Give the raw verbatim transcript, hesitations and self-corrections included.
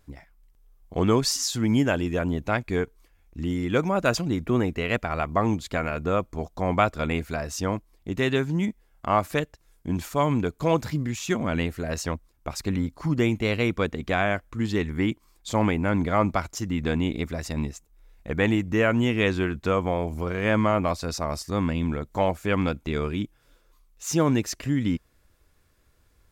On a aussi souligné dans les derniers temps que les, l'augmentation des taux d'intérêt par la Banque du Canada pour combattre l'inflation était devenue, en fait, une forme de contribution à l'inflation, parce que les coûts d'intérêt hypothécaires plus élevés sont maintenant une grande partie des données inflationnistes. Eh bien, les derniers résultats vont vraiment dans ce sens-là, même là, confirment notre théorie. Si on exclut les